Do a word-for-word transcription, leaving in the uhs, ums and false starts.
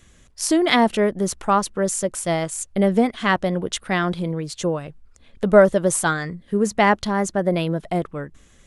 Soon after this prosperous success, an event happened which crowned Henry's joy, the birth of a son, who was baptized by the name of Edward.